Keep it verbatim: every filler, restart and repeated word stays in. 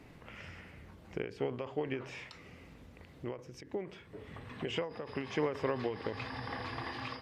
То есть вот доходит двадцать секунд, мешалка включилась в работу.